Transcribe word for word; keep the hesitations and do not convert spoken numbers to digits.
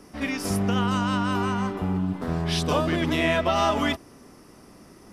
Христа, чтобы в небо уйти.